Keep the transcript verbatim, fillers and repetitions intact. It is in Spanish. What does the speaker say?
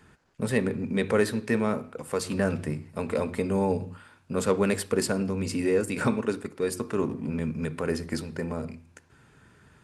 No sé, me, me parece un tema fascinante, aunque, aunque no, no sea buena expresando mis ideas, digamos, respecto a esto, pero me, me parece que es un tema